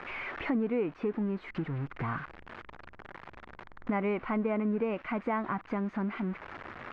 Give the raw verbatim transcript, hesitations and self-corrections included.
편의를 제공해 주기로 했다. 나를 반대하는 일에 가장 앞장선 한